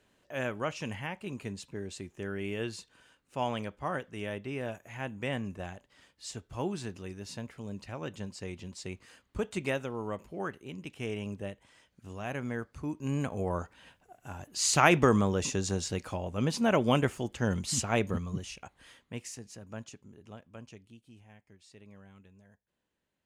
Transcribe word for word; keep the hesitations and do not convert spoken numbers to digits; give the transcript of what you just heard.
A Russian hacking conspiracy theory is falling apart. The idea had been that supposedly the Central Intelligence Agency put together a report indicating that Vladimir Putin, or uh, cyber militias as they call them, isn't that a wonderful term, cyber militia? Makes it a bunch of, a bunch of geeky hackers sitting around in their